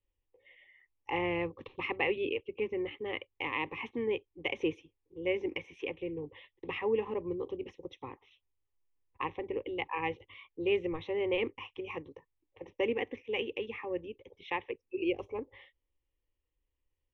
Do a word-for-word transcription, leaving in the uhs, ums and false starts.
آه كنت باحب أوي فكرة إن إحنا آآ باحس إن ده أساسي، لازم أساسي قبل النوم، كنت باحاول أهرب من النقطة دي بس ما كنتش باعرف، عارفة أنتِ اللي هو لأ عش لازم عشان أنام احكي لي حدوتة، فتفضلي بقى تخلقي أي حواديت أنتِ مش عارفة أنتِ بتقولي إيه أصلًا.